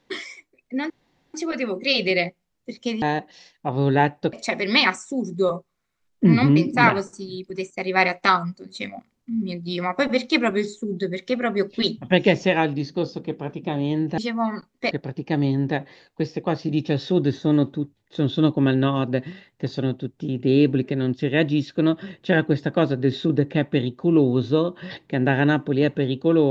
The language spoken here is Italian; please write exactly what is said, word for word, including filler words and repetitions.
Non ci potevo credere, perché Eh, avevo letto. cioè, per me è assurdo. Non Mhm, pensavo beh, si potesse arrivare a tanto, dicevo, "Oh mio Dio, ma poi perché proprio il sud? Perché proprio qui?" ma perché c'era il discorso che praticamente, Dicevo, "Beh, che praticamente queste qua si dice al sud sono, tut- sono, sono come al nord, che sono tutti deboli, che non ci reagiscono. C'era questa cosa del sud che è pericoloso, che andare a Napoli è pericoloso.